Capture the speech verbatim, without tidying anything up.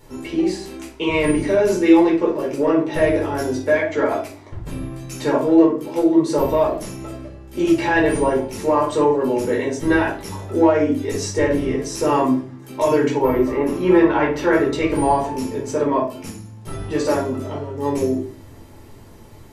piece. And because they only put like one peg on this backdrop to hold him, hold himself up, he kind of like flops over a little bit, and it's not quite as steady as some other toys. And even I tried to take him off and, and set him up just on, on a normal